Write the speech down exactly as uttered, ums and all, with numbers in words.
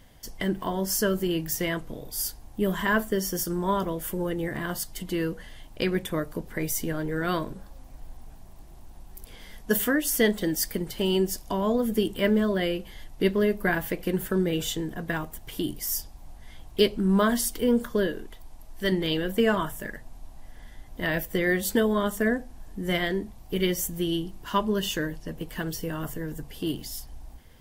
and also the examples. You'll have this as a model for when you're asked to do a rhetorical précis on your own. The first sentence contains all of the M L A bibliographic information about the piece. It must include the name of the author. Now, if there is no author, then it is the publisher that becomes the author of the piece.